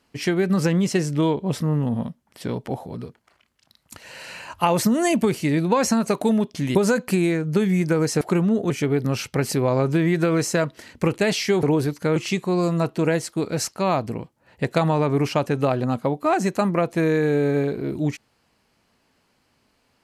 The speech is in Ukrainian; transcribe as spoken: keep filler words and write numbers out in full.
очевидно, за місяць до основного цього походу. А основний похід відбувався на такому тлі. Козаки довідалися, в Криму, очевидно ж, працювала, довідалися про те, що розвідка очікувала на турецьку ескадру, яка мала вирушати далі на Кавказ і там брати участь.